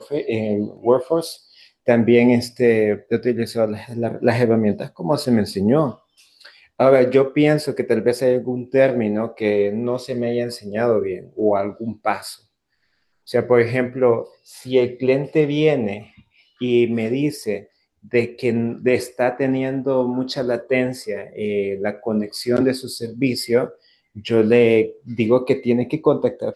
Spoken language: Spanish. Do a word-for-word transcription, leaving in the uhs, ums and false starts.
en Workforce, también este, he utilizado las, las, las herramientas como se me enseñó. Ahora, yo pienso que tal vez hay algún término que no se me haya enseñado bien o algún paso. O sea, por ejemplo, si el cliente viene y me dice de que de está teniendo mucha latencia eh, la conexión de su servicio, yo le digo que tiene que contactar